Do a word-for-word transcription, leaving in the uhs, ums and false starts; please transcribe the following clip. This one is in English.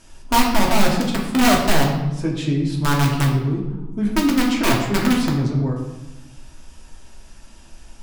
"Ah, Papa, such a fool at that," said she, smiling candidly. "We've been to the church, rehearsing, as it were."